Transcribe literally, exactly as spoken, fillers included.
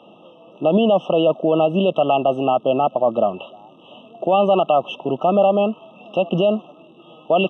Na mimi nafurahia kuona zile talanta zinapena hapa kwa ground. Kwanza nataka kushukuru cameraman, TechGen, wale